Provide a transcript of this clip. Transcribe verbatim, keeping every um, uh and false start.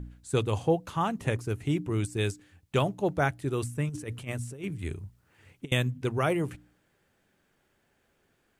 So the whole context of Hebrews is don't go back to those things that can't save you. And the writer of